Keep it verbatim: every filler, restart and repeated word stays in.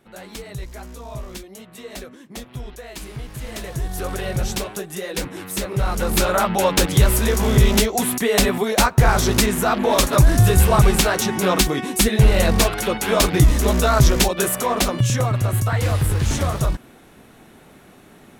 Доели которую неделю метут эти метели. Все время что-то делим, всем надо заработать. Если вы не успели, вы окажетесь за бортом. Здесь слабый значит мертвый, сильнее тот, кто твердый. Но даже под эскортом черт остается чертом.